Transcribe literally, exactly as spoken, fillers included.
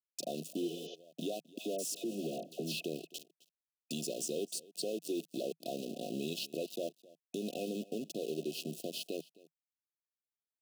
Anführer Yahya Sinwar umstellt. Dieser selbst soll sich laut einem Armeesprecher in einem unterirdischen Versteck